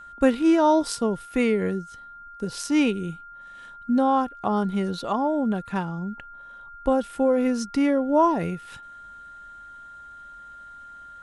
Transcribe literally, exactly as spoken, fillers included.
But he also feared the sea, not on his own account, but for his dear wife.